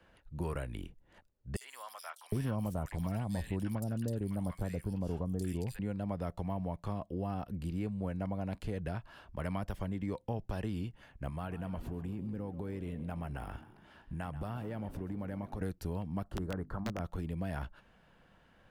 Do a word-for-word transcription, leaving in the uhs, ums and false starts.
ngũrani. Thĩinĩ wa mathako maya mabũrũri magana merĩ na matandatũ nĩ marũgamĩrĩirwo nĩo na mathako ma mwaka wa ngiri ĩmwe na magana kenda marĩa matabanirio o Paris na marĩ na mabũrũri mĩrongo ĩrĩ na mana. Namba ya mabũrũri marĩa makoretwo makĩgarĩka mathako-inĩ maya